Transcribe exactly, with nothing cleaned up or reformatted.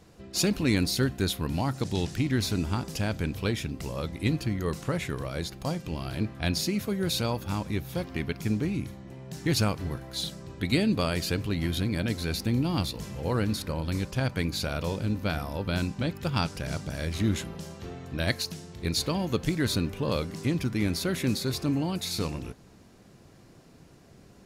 Simply insert this remarkable Peterson hot tap inflation plug into your pressurized pipeline and see for yourself how effective it can be. Here's how it works. Begin by simply using an existing nozzle or installing a tapping saddle and valve and make the hot tap as usual. Next, install the Peterson plug into the insertion system launch cylinder.